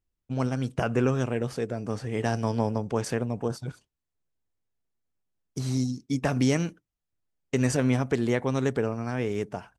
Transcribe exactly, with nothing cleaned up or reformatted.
como la mitad de los guerreros Z, entonces era, no, no, no puede ser, no puede ser. Y, y también en esa misma pelea cuando le perdonan a Vegeta,